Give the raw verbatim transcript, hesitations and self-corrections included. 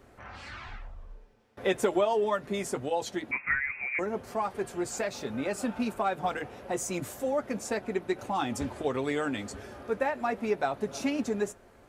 It's a well-worn piece of Wall Street. We're in a profits recession. The S and P five hundred has seen four consecutive declines in quarterly earnings. But that might be about to change in this.